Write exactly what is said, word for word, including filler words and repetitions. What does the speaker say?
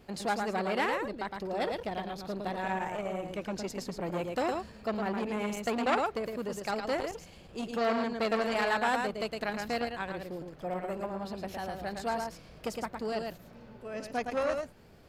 En Suárez de Valera, de Pactuer, que ahora nos contará eh, qué consiste su proyecto, con Malvine Steinbock, de Food Scouters, y con Pedro de Álava, de Tech Transfer AgriFood. Por orden, como hemos empezado. François, ¿qué es Pactuer? Pues Pactuer